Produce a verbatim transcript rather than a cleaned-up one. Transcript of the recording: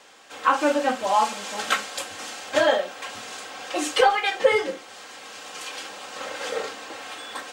After I begin fall off or something. Ugh. It's covered in poop.